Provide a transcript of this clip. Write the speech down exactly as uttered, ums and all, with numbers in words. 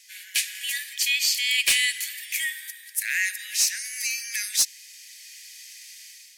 只是个过客，在我生命流逝。